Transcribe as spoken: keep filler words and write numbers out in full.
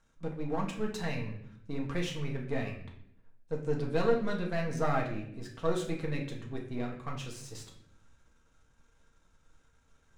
but we want to retain the impression we have gained, that the development of anxiety is closely connected with the unconscious system.